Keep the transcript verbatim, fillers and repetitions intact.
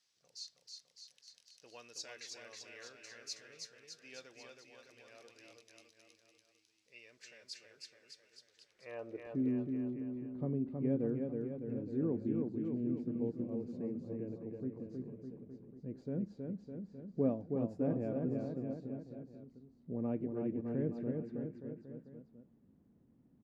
The one that's actually on the air transmitting, the other one coming out of the A M transmitter, and the two coming together in a zero beat, which means they're both on the same identical frequency. Makes sense? Well, once that happens, when I get ready to transmit,